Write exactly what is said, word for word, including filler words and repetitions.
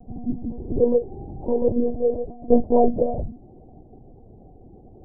Just like that.